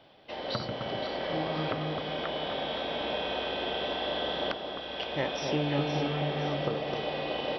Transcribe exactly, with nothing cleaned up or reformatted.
Can't see nothing right now, but